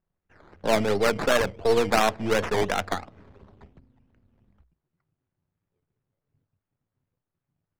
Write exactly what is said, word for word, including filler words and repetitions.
or on their website at polar golf U S A dot com.